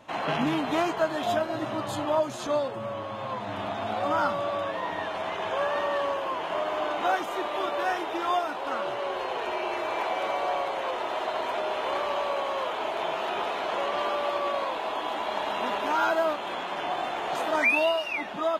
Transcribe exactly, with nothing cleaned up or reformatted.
Ninguém tá deixando ele continuar o show. Olha lá. Vai se fuder, idiota! O cara estragou o próprio